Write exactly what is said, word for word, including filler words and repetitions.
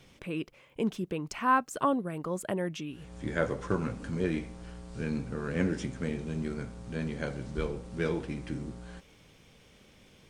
in keeping tabs on Wrangell's energy. If you have a permanent committee, then or energy committee, then you then you have the ability to